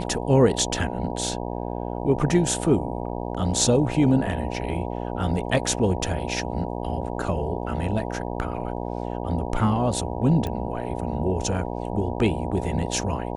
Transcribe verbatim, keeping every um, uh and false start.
sect or its tenants will produce food and so human energy and the exploitation of coal and electric power, and the powers of wind and wave and water will be within its right.